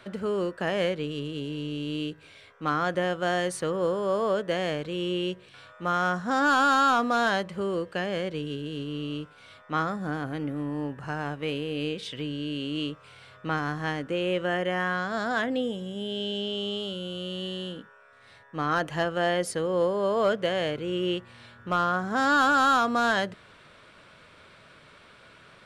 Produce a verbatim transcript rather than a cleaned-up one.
मधुकरी Madhav सोदरी महामधुकरी महानुभवे Shri महादेवराणी Madhav सोदरी महामधु